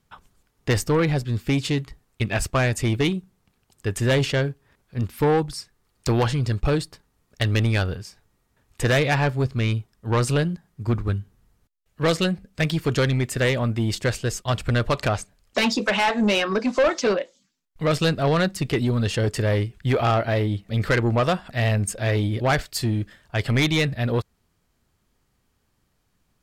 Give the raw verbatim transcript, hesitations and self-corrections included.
Their story has been featured in Aspire T V, The Today Show, and Forbes, The Washington Post, and many others. Today I have with me Rosalind Goodwin. Rosalind, thank you for joining me today on the Stressless Entrepreneur Podcast. Thank you for having me. I'm looking forward to it. Rosalind, I wanted to get you on the show today. You are an incredible mother and a wife to a comedian and also